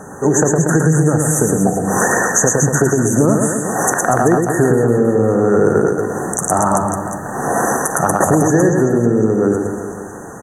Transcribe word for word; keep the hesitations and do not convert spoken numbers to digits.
Au chapitre dix-neuf seulement. Chapitre dix-neuf, avec euh, un, un projet de